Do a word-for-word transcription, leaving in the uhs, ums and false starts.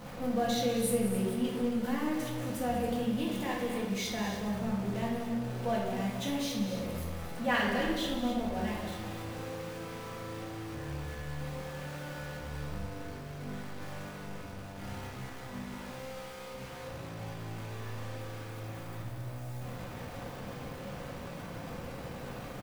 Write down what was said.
اون باشه زندگی اونقدر کوتاهه که یک دقیقه بیشتر با هم بودن رو باید جشن گرفت. یلدای شما مبارک.